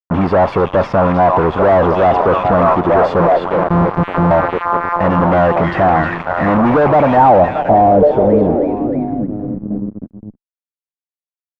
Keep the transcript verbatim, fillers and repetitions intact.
He's also a best-selling author as well. His last book, Playing Through the Whistle, and An American Town. And we go about an hour on Selena.